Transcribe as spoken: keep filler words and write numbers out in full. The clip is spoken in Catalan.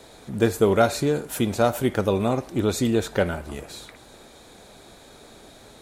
Des d'Euràsia fins a Àfrica del Nord i les illes Canàries.